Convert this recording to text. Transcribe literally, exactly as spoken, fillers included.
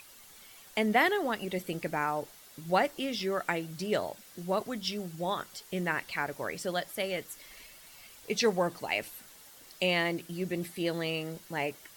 And then I want you to think about, what is your ideal? What would you want in that category? So let's say it's it's your work life, and you've been feeling like